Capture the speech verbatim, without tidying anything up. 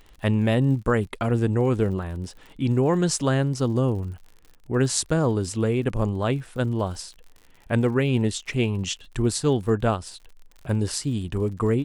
and men break out of the northern lands, enormous lands alone, where a spell is laid upon life and lust, and the rain is changed to a silver dust, and the sea to a great